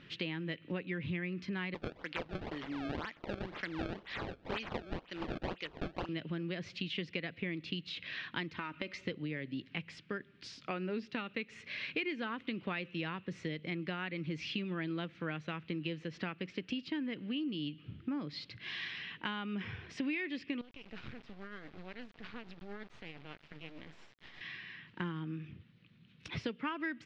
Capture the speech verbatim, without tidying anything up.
understand that what you're hearing tonight about forgiveness is not coming from you. Please don't make the mistake of thinking that when we as teachers get up here and teach on topics that we are the experts on those topics. It is often quite the opposite, and God in his humor and love for us often gives us topics to teach on that we need most. Um, so we are just going to look at God's Word. What does God's Word say about forgiveness? Um, so Proverbs